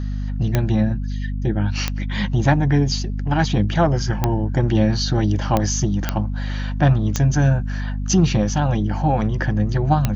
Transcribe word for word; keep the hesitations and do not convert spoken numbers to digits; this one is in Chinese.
你跟别人，对吧？你在那个拉选票的时候跟别人说一套是一套，但你真正竞选上了以后，你可能就忘了